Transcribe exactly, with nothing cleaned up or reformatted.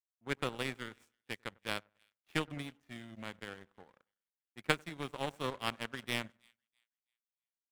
with a laser stick of death chilled me to my very core. Because he was also on every damn